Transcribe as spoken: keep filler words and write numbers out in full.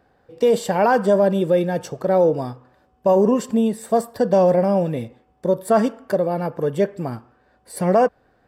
તે શાળા જવાની વયના છોકરાઓમાં પૌરુષની સ્વસ્થ ધારણાઓને પ્રોત્સાહિત કરવાના પ્રોજેક્ટમાં સડક